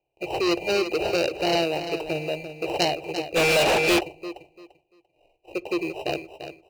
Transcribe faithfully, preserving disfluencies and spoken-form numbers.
If she had heard the short dialogue between them, the fact that it was Kitty said,